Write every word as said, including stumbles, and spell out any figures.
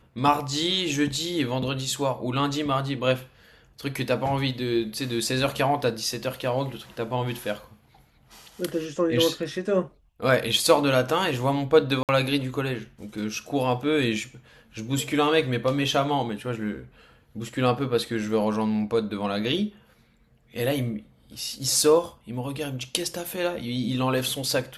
mardi, jeudi et vendredi soir. Ou lundi, mardi, bref. Un truc que t'as pas envie de. Tu sais, de seize heures quarante à dix-sept heures quarante, le truc que t'as pas envie de faire, quoi. Ouais, t'as juste envie Et de je, rentrer chez toi. ouais, et je sors de latin et je vois mon pote devant la grille du collège. Donc euh, je cours un peu et je, je bouscule un mec, mais pas méchamment. Mais tu vois, je le bouscule un peu parce que je veux rejoindre mon pote devant la grille. Et là, il, me- il, il sort, il me regarde, il me dit: Qu'est-ce que t'as fait là? il, il enlève son sac,